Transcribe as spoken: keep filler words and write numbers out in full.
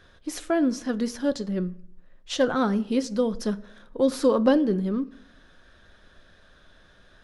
His friends have deserted him. Shall I, his daughter, also abandon him?"